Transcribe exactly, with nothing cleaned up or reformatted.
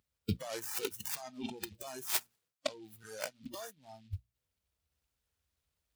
de buis, ze gaan ook wel de buis over uh, en een timeline.